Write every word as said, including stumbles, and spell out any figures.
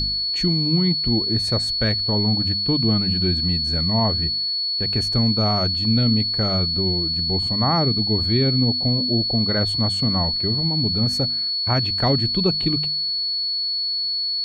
Tinha muito esse aspecto ao longo de todo o ano de dois mil e dezenove, que é a questão da dinâmica do, de Bolsonaro, do governo com o Congresso Nacional, que houve uma mudança radical de tudo aquilo que